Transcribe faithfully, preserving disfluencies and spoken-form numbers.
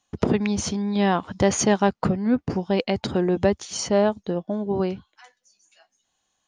Le premier seigneur d'Acérac connu pourrait être le bâtisseur de Renrouet.